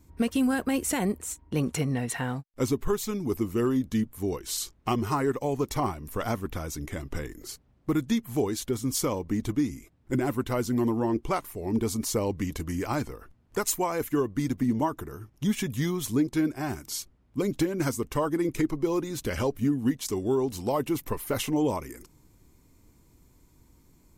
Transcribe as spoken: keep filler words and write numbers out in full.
Making work make sense? LinkedIn knows how. As a person with a very deep voice, I'm hired all the time for advertising campaigns. But a deep voice doesn't sell B two B, and advertising on the wrong platform doesn't sell B two B either. That's why if you're a B two B marketer, you should use LinkedIn ads. LinkedIn has the targeting capabilities to help you reach the world's largest professional audience.